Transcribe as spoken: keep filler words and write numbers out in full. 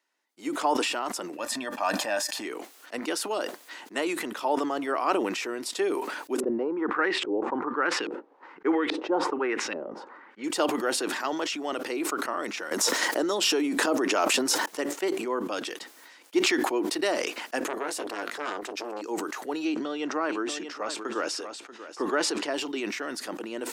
You call the shots on what's in your podcast queue. And guess what? Now you can call them on your auto insurance too with the Name Your Price tool from Progressive. It works just the way it sounds. You tell Progressive how much you want to pay for car insurance, and they'll show you coverage options that fit your budget. Get your quote today at Progressive dot com to join the over twenty-eight million drivers who trust Progressive. Progressive Casualty Insurance Company and